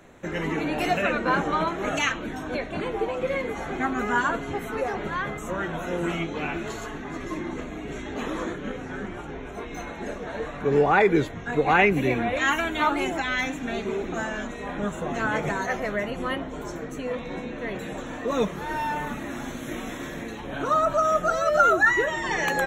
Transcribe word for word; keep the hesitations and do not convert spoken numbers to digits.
Did you get it from above, Mom? Yeah. Here, get in, get in, get in. From above? Before the wax? Or before we eat wax. The light is blinding. Okay, I don't know, his eyes may be closed. We're fine. No, I got it. Okay, ready? One, two, three. Whoa. Blow, blow, blow, blow. Good.